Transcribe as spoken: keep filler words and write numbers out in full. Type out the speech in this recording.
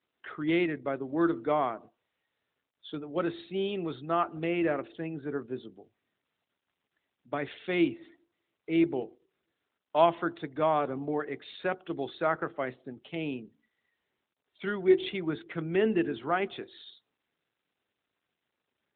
created by the Word of God, so that what is seen was not made out of things that are visible. By faith, Abel offered to God a more acceptable sacrifice than Cain, through which he was commended as righteous.